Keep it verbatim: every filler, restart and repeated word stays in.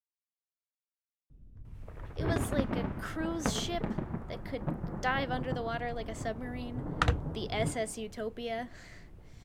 It was like a cruise ship that could dive under the water like a submarine. The S S Utopia.